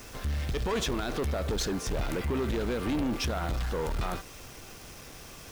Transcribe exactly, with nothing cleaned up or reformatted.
E poi c'è un altro tratto essenziale, quello di aver rinunciato a